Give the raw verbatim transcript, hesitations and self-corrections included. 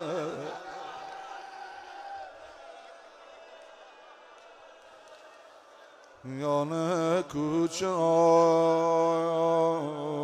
Yana kucağım